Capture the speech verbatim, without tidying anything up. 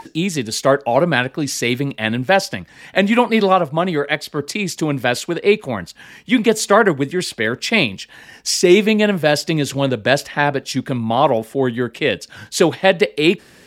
easy to start automatically saving and investing. And you don't need a lot of money or expertise to invest with Acorns. You can get started with your spare change. Saving and investing is one of the best habits you can model for your kids. So head to Acorns.